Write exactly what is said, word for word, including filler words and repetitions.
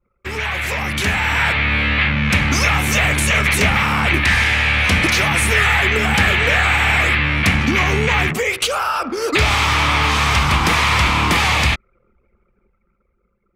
forget the things you've done, 'cause they made me who I become.